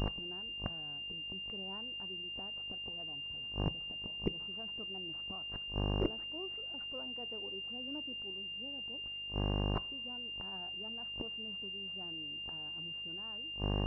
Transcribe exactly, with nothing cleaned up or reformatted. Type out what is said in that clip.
donant eh, i, i creant habilitats per poder vèncer-la, aquesta por. I així ens tornem més forts. Les pors es poden categoritzar, hi ha una tipologia de pors. Sí, hi ha, eh, hi ha les pors més d'origen eh, emocional,